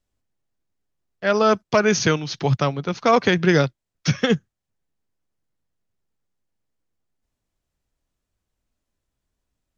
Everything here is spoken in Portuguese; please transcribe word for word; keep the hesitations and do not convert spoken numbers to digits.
Ela pareceu não suportar muito. Eu ficava, ok, obrigado.